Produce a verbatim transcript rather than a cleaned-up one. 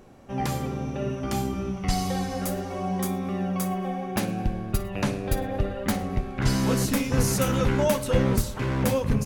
Was he the son of mortals, walking